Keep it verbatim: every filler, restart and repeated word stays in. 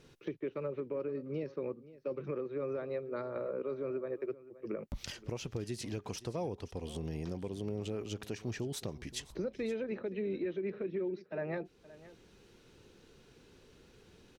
przyspieszone wybory nie są dobrym rozwiązaniem na rozwiązywanie tego typu problemu. Proszę powiedzieć, ile kosztowało to porozumienie, no bo rozumiem, że, że ktoś musiał ustąpić. To znaczy, jeżeli chodzi, jeżeli chodzi o ustalenia,